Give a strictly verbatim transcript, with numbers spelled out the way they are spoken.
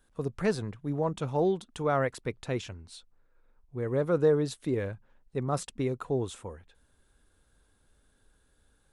For the present, we want to hold to our expectations. Wherever there is fear, there must be a cause for it.